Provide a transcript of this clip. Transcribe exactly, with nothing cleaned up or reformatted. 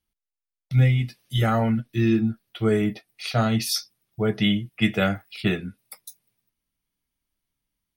Gwneud iawn un dweud llais wedi gyda llun.